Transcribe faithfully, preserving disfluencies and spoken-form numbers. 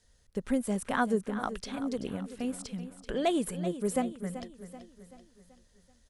The princess gathered them up tenderly and faced him, blazing with resentment.